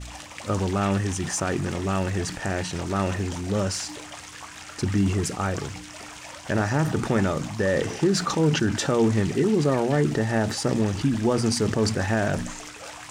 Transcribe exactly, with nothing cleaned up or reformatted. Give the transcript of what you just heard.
of allowing his excitement, allowing his passion, allowing his lust to be his idol. And I have to point out that his culture told him it was all right to have someone he wasn't supposed to have